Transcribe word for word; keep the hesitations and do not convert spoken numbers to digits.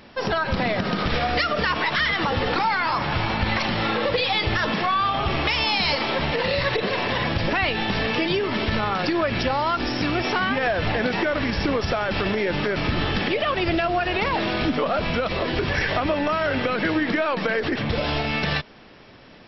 That's not fair. That was not fair. I am a girl. He is a grown man. Hey, can you uh, do a jog suicide? Yes, and it's got to be suicide for me at fifty. You don't even know what it is. No, I don't. I'm going to learn, though. Here we go, baby.